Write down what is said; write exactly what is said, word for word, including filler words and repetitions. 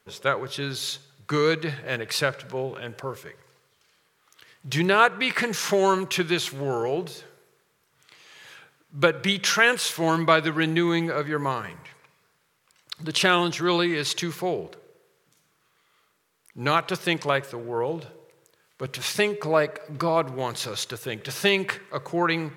that which is good and acceptable and perfect. Do not be conformed to this world, but be transformed by the renewing of your mind. The challenge really is twofold. Not to think like the world, but to think like God wants us to think, to think according